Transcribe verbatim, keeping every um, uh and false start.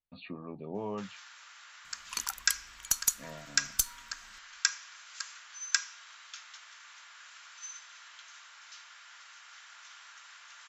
to Rule the World. É...